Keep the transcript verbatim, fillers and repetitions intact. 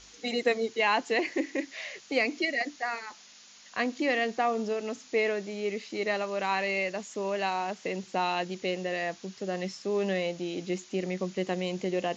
Spirito mi piace. Sì, anch'io in realtà anch'io in realtà un giorno spero di riuscire a lavorare da sola senza dipendere appunto da nessuno e di gestirmi completamente gli orari